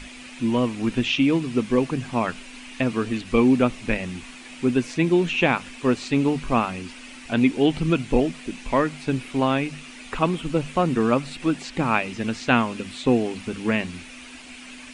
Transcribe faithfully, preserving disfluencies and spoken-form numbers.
Love with the shield of the broken heart ever his bow doth bend, with a single shaft for a single prize, and the ultimate bolt that parts and flies comes with a thunder of split skies and a sound of souls that rend.